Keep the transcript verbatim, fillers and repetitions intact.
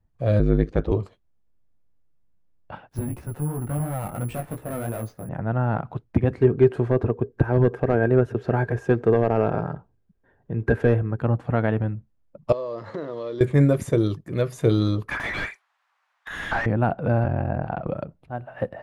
آه ذا ديكتاتور. ذا ديكتاتور ده انا انا مش عارف اتفرج عليه اصلا، يعني انا كنت جات لي جيت في فتره كنت حابب اتفرج عليه، بس بصراحه كسلت ادور على، انت فاهم، مكان اتفرج عليه منه. اه هو الاتنين نفس ال... نفس ال... ايوه، لا ده بتاع الح-